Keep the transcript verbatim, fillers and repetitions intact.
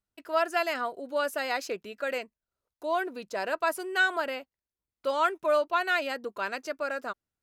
एक वर जालें हांव उबो आसां ह्या शेटीकडेन, कोण विचारपासून ना मरे. तोंड पळोवपा ना ह्या दुकानाचें परत हांव.